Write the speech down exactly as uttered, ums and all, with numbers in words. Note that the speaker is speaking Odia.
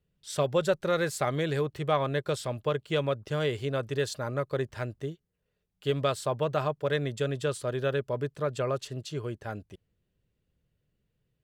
ଶବଯାତ୍ରାରେ ସାମିଲ ହେଉଥିବା ଅନେକ ସମ୍ପର୍କୀୟ ମଧ୍ୟ ଏହି ନଦୀରେ ସ୍ନାନ କରିଥାନ୍ତି କିମ୍ବା ଶବଦାହ ପରେ ନିଜ ନିଜ ଶରୀରରେ ପବିତ୍ର ଜଳ ଛିଞ୍ଚି ହୋଇଥାନ୍ତି ।